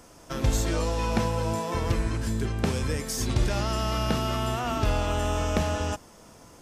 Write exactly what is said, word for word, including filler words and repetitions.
Te puede excitar.